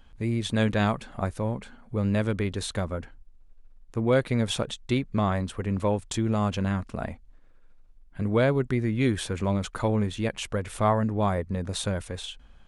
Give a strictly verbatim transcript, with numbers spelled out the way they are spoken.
These, no doubt, I thought, will never be discovered. The working of such deep mines would involve too large an outlay. And where would be the use as long as coal is yet spread far and wide near the surface?